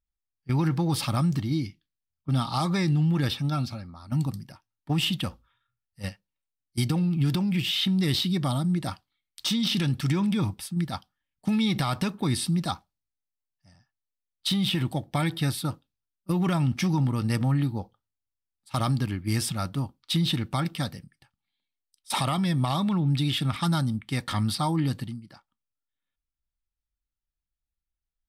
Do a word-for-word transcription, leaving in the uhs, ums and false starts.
이거를 보고 사람들이 그냥 악의 눈물에 생각하는 사람이 많은 겁니다. 보시죠. 예. 이동, 유동규 씨 힘내시기 바랍니다. 진실은 두려운 게 없습니다. 국민이 다 듣고 있습니다. 예. 진실을 꼭 밝혀서 억울한 죽음으로 내몰리고 사람들을 위해서라도 진실을 밝혀야 됩니다. 사람의 마음을 움직이시는 하나님께 감사 올려드립니다.